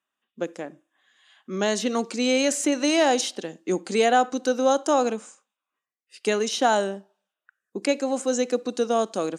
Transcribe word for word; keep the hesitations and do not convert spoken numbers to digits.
Bacana. Mas eu não queria esse C D extra. Eu queria era a puta do autógrafo. Fiquei lixada. O que é que eu vou fazer com a puta do autógrafo?